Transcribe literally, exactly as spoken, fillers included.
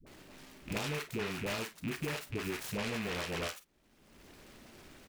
نام پلویداد یکی از پزشکان مراقبت